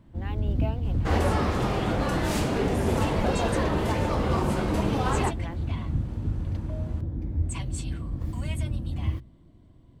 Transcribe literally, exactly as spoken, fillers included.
หน้านี้ก็ยังเห็นแบบนั้น